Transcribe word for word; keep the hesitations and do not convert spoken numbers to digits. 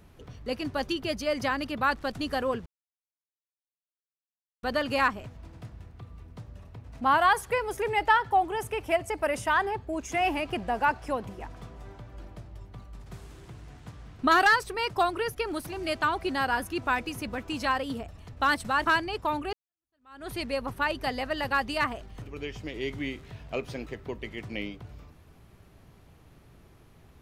लेकिन पति के जेल जाने के बाद पत्नी का रोल बदल गया है। महाराष्ट्र के मुस्लिम नेता कांग्रेस के खेल से परेशान हैं, पूछ रहे हैं कि दगा क्यों दिया। महाराष्ट्र में कांग्रेस के मुस्लिम नेताओं की नाराजगी पार्टी से बढ़ती जा रही है। पांच बार खान ने कांग्रेस मुसलमानों से बेवफाई का लेवल लगा दिया है। प्रदेश में एक भी अल्पसंख्यक को टिकट नहीं,